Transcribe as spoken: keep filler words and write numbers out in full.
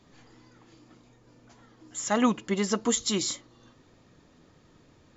салют перезапустись